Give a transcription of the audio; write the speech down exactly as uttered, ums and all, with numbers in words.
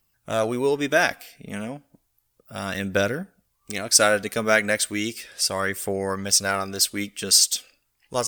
uh, we will be back, you know, uh, and better. You know, excited to come back next week. Sorry for missing out on this week. Just lots